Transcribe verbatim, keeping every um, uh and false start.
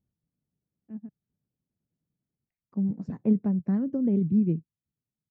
Como, o sea, el pantano es donde él vive.